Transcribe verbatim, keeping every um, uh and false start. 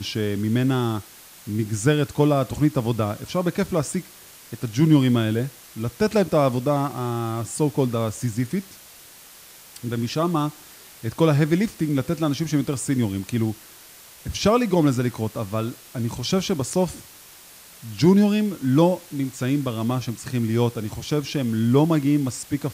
שממנה נגזרת כל התוכנית עבודה, אפשר בכיף להסיק את הג'וניורים האלה, לתת להם את העבודה ה-so called הסיזיפית, ומשם את כל ה-heavy lifting לתת לאנשים שהם יותר סיניורים. כאילו, אפשר לגרום לזה לקרות, אבל אני חושב שבסוף ג'וניורים לא נמצאים ברמה שהם צריכים להיות. אני חושב שהם לא מגיעים מספיק